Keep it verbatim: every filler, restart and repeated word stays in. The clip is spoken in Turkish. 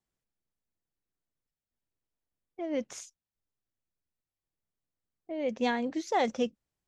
Evet. Evet yani güzel tek